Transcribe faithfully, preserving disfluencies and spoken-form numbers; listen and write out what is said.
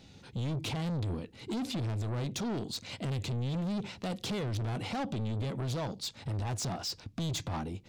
You can do it if you have the right tools and a community that cares about helping you get results. And that's us, Beachbody.